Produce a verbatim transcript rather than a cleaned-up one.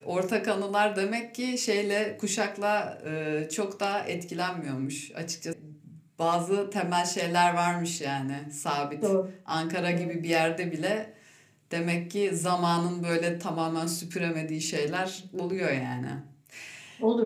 Ortak anılar demek ki şeyle, kuşakla e, çok daha etkilenmiyormuş açıkçası. Bazı temel şeyler varmış yani sabit. Doğru. Ankara gibi bir yerde bile demek ki zamanın böyle tamamen süpüremediği şeyler oluyor yani. Olur.